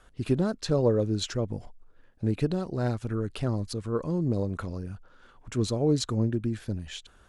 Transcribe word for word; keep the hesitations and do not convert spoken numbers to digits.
He could not tell her of his trouble, and he could not laugh at her accounts of her own melancholia, which was always going to be finished.